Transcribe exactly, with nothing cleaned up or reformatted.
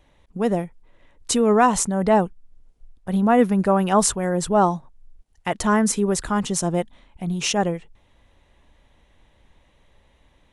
Whither? To Arras, no doubt. But he might have been going elsewhere as well. At times he was conscious of it, and he shuddered.